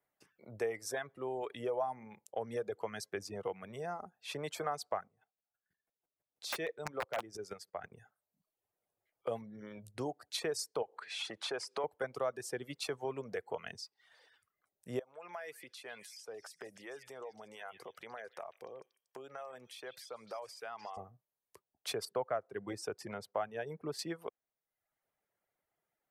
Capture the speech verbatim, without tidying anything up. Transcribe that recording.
De exemplu, eu am o mie de comenzi pe zi în România și niciuna în Spania. Ce îmi localizez în Spania? Îmi duc ce stoc și ce stoc pentru a deservi ce volum de comenzi. E mult mai eficient să expediez din România într-o primă etapă până încep să-mi dau seama ce stoc ar trebui să țin în Spania, inclusiv